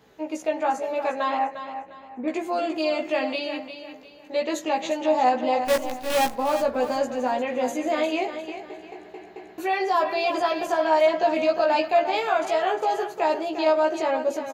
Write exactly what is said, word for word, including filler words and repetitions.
किस कंट्रास्टिंग में करना है। ब्यूटीफुल ये ट्रेंडी लेटेस्ट कलेक्शन जो है ब्लैक ड्रेसेस की, बहुत ज़बरदस्त डिज़ाइनर ड्रेसेस हैं ये। फ्रेंड्स आपको ये डिज़ाइन पसंद आ रहे हैं तो वीडियो को लाइक कर दें और चैनल को सब्सक्राइब नहीं किया हुआ तो चैनल को